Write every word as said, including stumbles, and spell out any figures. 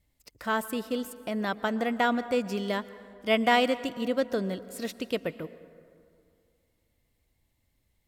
Khasi hills എന്ന പന്ത്രണ്ടാമത്തെ ജില്ല രണ്ടായിരത്തി ഇരുപത്തൊന്നിൽ സൃഷ്ടിക്കപ്പെട്ടു.